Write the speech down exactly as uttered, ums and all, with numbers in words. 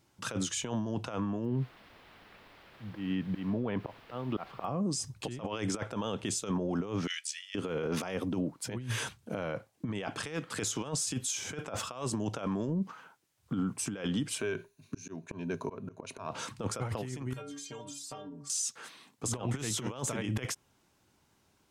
traduction mot à mot des, des mots importants de la phrase okay. pour savoir exactement, OK, ce mot-là veut dire euh, verre d'eau. Oui. Euh, mais après, très souvent, si tu fais ta phrase mot à mot, tu la lis, puis tu fais, j'ai aucune idée de quoi, de quoi je parle. Donc, ça okay, prend aussi oui. une traduction du sens. Parce qu'en plus, souvent, c'est des textes